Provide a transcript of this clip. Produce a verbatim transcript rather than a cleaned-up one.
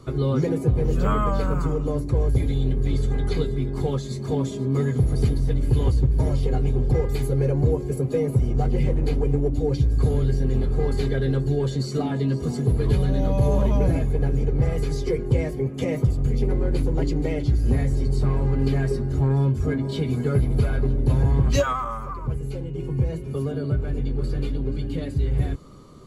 Minutes have been a job, but I'm to a lost cause. Beauty in the beast with the clip, be cautious, caution. Murdered him for some city flossing. Oh shit, I leave him corpses, I'm metamorphosis, I'm fancy. Lock your head in the window, a portion. Call isn't in the course, I got an abortion. Slide in the pussy with riddling in the water. Laughing, I lead a masses, straight gasping, caskets. Preaching a murder for lighting matches. Nasty tone with a nasty palm. Pretty kitty, dirty vagabond. Yeah! For vanity, but let her let vanity, what sanity will be casted.